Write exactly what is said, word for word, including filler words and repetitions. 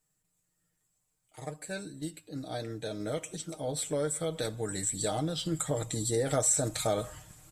Arkel liegt in einem der nördlichen Ausläufer der bolivianischen Cordillera Central.